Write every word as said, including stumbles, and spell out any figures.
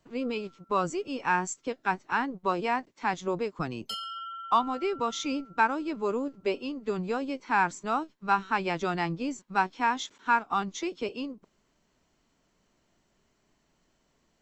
ریمیک بازی ای است که قطعاً باید تجربه کنید. آماده باشید برای ورود به این دنیای ترسناک و هیجان انگیز و کشف هر آنچه که این